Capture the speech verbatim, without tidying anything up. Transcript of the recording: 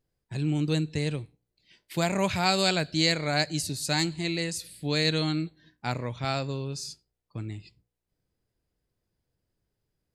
al mundo entero. Fue arrojado a la tierra y sus ángeles fueron arrojados con él.